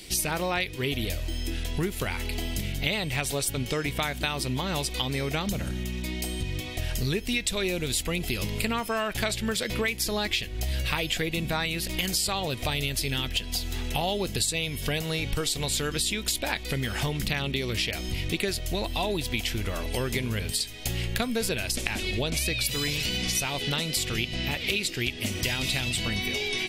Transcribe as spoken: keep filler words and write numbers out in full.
satellite radio, roof rack, and has less than thirty-five thousand miles on the odometer. Lithia Toyota of Springfield can offer our customers a great selection, high trade-in values, and solid financing options, all with the same friendly, personal service you expect from your hometown dealership, because we'll always be true to our Oregon roots. Come visit us at one sixty-three South ninth Street at A Street in downtown Springfield.